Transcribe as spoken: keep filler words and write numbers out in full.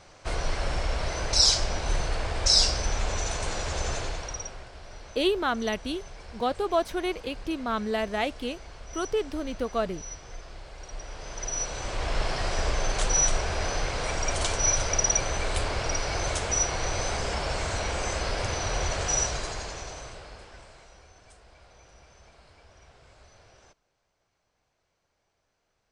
এই মামলাটি গত বছরের একটি মামলার রায়কে প্রতিধ্বনিত করে।